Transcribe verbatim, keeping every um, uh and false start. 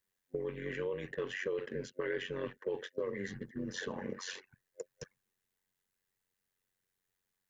Would usually tell short, inspirational folk stories between songs.